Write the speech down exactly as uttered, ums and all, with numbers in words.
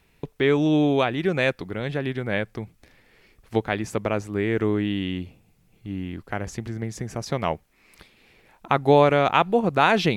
pelo Alírio Neto, grande Alírio Neto, vocalista brasileiro e, e o cara é simplesmente sensacional. Agora, a abordagem